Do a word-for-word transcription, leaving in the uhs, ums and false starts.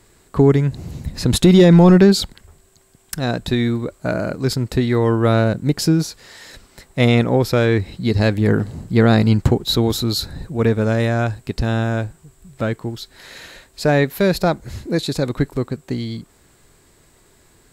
recording, some studio monitors uh, to uh, listen to your uh, mixes, and also you'd have your your own input sources, whatever they are, guitar, vocals. So first up, let's just have a quick look at the